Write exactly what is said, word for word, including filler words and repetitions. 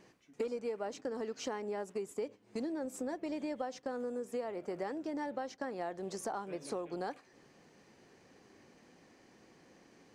Belediye Başkanı Haluk Şahin Yazgı ise günün anısına belediye başkanlığını ziyaret eden Genel Başkan Yardımcısı Ahmet Sorgun'a